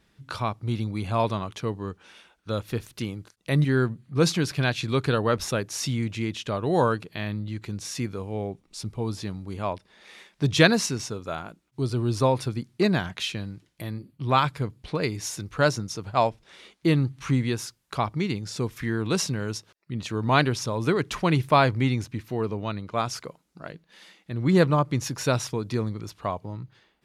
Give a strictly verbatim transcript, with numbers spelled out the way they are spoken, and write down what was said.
COP meeting we held on October the fifteenth. And your listeners can actually look at our website, C U G H dot org, and you can see the whole symposium we held. The genesis of that was a result of the inaction and lack of place and presence of health in previous COP meetings. So for your listeners, we need to remind ourselves there were twenty-five meetings before the one in Glasgow, right? And we have not been successful at dealing with this problem.